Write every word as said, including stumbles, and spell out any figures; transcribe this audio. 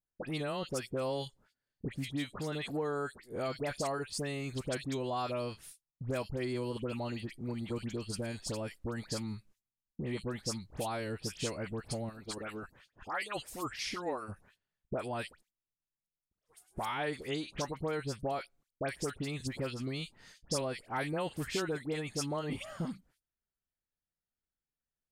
You know, it's like they'll, if you do clinic work, uh, guest artist things, which I do a lot of, they'll pay you a little bit of money to, when you go do those events to like bring some, maybe bring some flyers to show Edward Torrens or whatever. I know for sure that like five, eight trumpet players have bought X thirteens because of me. So like I know for sure they're getting some money.